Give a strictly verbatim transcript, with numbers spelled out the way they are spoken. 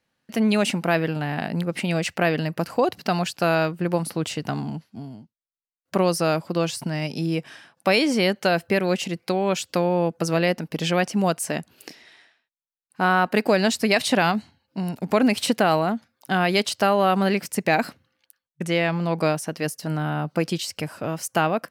Это не очень правильное, вообще не очень правильный подход, потому что в любом случае там проза художественная и поэзия — это в первую очередь то, что позволяет нам переживать эмоции. А, прикольно, что я вчера упорно их читала. А, я читала «Монолик в цепях», где много, соответственно, поэтических вставок.